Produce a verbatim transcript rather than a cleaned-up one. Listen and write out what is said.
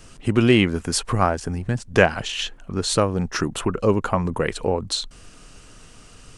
He believed that the surprise and the immense dash of the Southern troops would overcome the great odds.